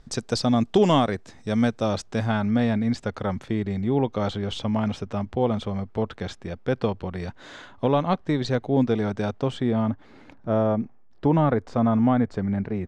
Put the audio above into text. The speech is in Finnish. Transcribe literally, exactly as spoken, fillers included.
Sitten sanan tunarit ja me taas tehdään meidän Instagram-feediin julkaisu, jossa mainostetaan Puolen Suomen podcastia Petopodia. Ollaan aktiivisia kuuntelijoita ja tosiaan ää, tunarit-sanan mainitseminen riittää.